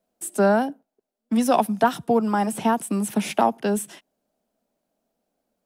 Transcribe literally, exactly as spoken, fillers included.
wie so auf dem Dachboden meines Herzens verstaubt ist,